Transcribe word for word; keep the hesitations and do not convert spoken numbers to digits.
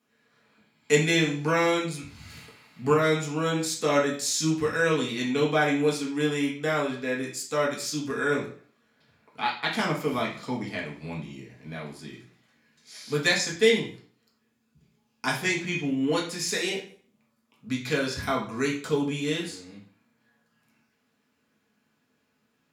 And then Braun's Braun's run started super early, and nobody wants to really acknowledge that it started super early. I, I kind of feel like Kobe had a one year, and that was it. But that's the thing. I think people want to say it because how great Kobe is. Mm-hmm.